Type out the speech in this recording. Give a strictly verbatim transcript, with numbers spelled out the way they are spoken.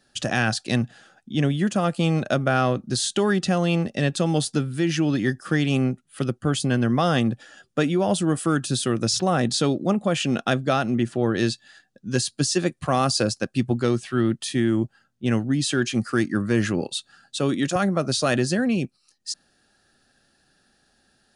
to ask. And, you know, you're talking about the storytelling, and it's almost the visual that you're creating for the person in their mind, but you also referred to sort of the slide. So one question I've gotten before is the specific process that people go through to, you know, research and create your visuals. So you're talking about the slide. Is there any